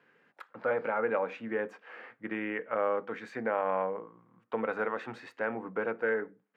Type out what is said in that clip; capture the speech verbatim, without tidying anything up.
A to je právě další věc, kdy to, že si na tom rezervačním systému vyberete